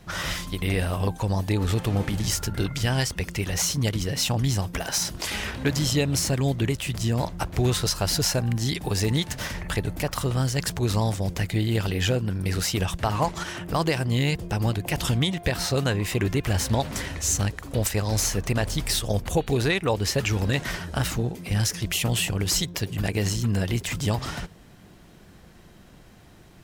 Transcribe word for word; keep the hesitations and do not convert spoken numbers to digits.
Il est recommandé aux automobilistes de bien respecter la signalisation mise en place. Le dixième salon de l'étudiant à Pau, ce sera ce samedi au Zénith. Près de quatre-vingts exposants vont accueillir les jeunes mais aussi leurs parents. L'an dernier, pas moins de quatre mille personnes avaient fait le déplacement. Cinq conférences thématiques seront proposées lors de cette journée. Infos et inscriptions sur le site du magazine L'étudiant.